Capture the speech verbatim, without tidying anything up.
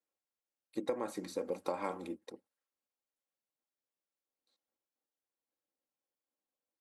kita masih bisa bertahan gitu.